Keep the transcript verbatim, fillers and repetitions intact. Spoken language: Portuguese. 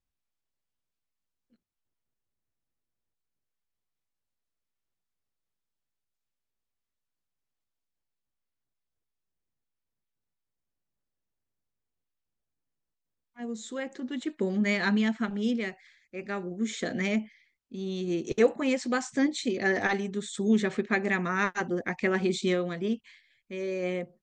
Ah, o Sul é tudo de bom, né? A minha família é gaúcha, né? E eu conheço bastante a- ali do Sul, já fui para Gramado, aquela região ali.